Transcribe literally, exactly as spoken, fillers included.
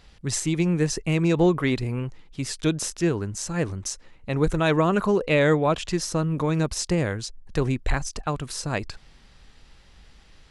Receiving this amiable greeting, he stood still in silence, and with an ironical air watched his son going upstairs till he passed out of sight.